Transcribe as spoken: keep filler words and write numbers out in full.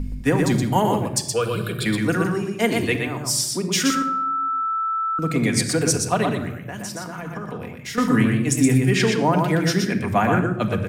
They'll do all of it, while you could do literally anything else. With True looking as good as a putting green, that's not hyperbole. True Green is the official lawn care treatment provider of the